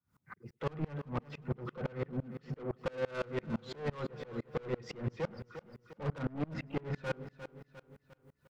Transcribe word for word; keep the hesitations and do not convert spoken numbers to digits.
historia, como si te gustara ver, si te gustara ver museos, ya sea de historia de ciencia, o también si quieres saber